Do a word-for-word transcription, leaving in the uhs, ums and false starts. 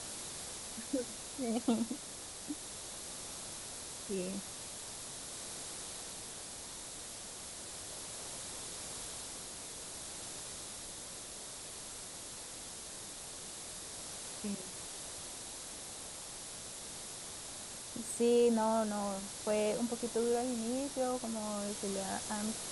Sí, sí. Sí. Sí, no, no, fue un poquito duro al inicio, como decirle a, a mis